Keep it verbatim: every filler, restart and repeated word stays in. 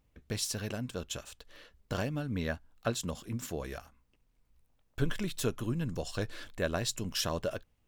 Bessere Landwirtschaft, dreimal mehr als noch im Vorjahr. Pünktlich zur Grünen Woche der Leistungsschau der